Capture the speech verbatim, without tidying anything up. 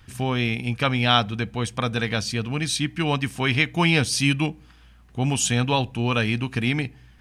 foi encaminhado depois para a delegacia do município, onde foi reconhecido como sendo o autor aí do crime.